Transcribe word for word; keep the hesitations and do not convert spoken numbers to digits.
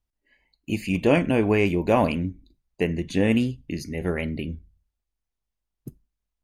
If you don't know where you're going, then the journey is never ending.